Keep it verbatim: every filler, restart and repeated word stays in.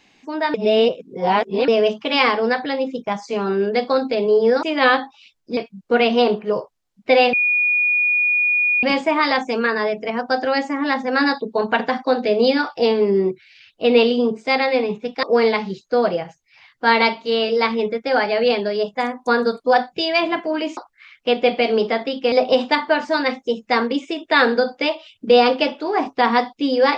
fundamental de la- debes crear una planificación de contenido. eh, Por ejemplo, tres veces a la semana, de tres a cuatro veces a la semana, tú compartas contenido en, en el Instagram, en este caso, o en las historias, para que la gente te vaya viendo. Y esta, cuando tú actives la publicidad, que te permita a ti que estas personas que están visitándote vean que tú estás activa